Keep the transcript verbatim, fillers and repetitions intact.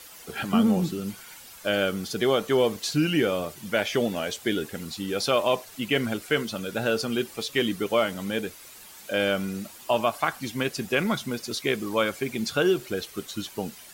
mange mm. år siden. Um, så det var, det var tidligere versioner af spillet, kan man sige. Og så op igennem halvfemserne, der havde sådan lidt forskellige berøringer med det. Um, og var faktisk med til Danmarksmesterskabet, hvor jeg fik en tredjeplads på et tidspunkt.